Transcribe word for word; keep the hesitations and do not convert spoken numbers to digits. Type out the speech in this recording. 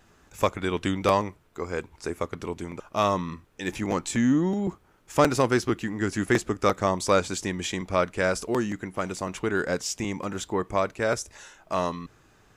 fuck a diddle doon dong, go ahead, say fuck a diddle doon dong. Um, and if you want to find us on Facebook, you can go to facebook.com slash the Steam Machine Podcast, or you can find us on Twitter at Steam underscore podcast. Um,